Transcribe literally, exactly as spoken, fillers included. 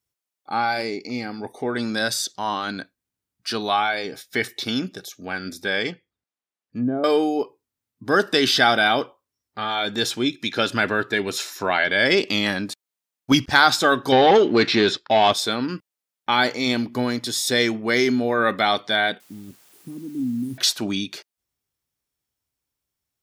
I am recording this on July fifteenth. It's Wednesday. No birthday shout out uh, this week because my birthday was Friday and we passed our goal, which is awesome. I am going to say way more about that probably next week.